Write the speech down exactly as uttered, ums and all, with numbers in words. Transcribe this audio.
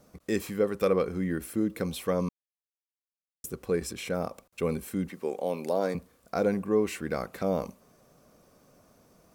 If you've ever thought about who your food comes from, it's the place to shop. Join the food people online at ungrocery dot com.